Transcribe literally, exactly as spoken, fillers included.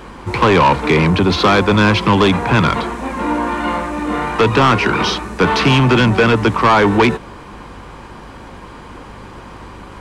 Playoff game to decide the National League pennant. The Dodgers, the team that invented the cry, wait